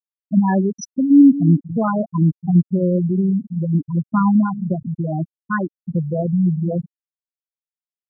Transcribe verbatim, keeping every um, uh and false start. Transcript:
and I was sitting and quiet uncomfortably when I found out that their height, the body was